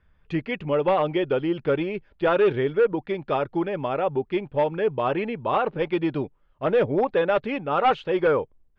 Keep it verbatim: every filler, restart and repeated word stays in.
Ticket મળવા અંગે દલીલ કરી ત્યારે રેલવે બુકિંગ કારકુને મારા બુકિંગ ફોર્મને બારીની બહાર ફેંકી દીધું અને હું તેનાથી નારાજ થઈ ગયો.